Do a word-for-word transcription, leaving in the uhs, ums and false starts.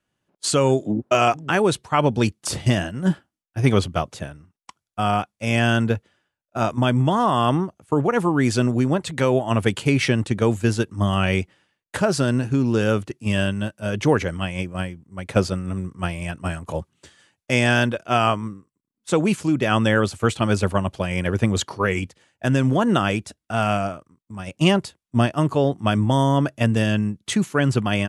So uh, I was probably ten. I think I was about ten. Uh, and uh, my mom, for whatever reason, we went to go on a vacation to go visit my cousin who lived in uh, Georgia, my, my, my cousin, my aunt, my uncle. And um, so we flew down there. It was the first time I was ever on a plane. Everything was great. And then one night, uh, my aunt, my uncle, my mom, and then two friends of my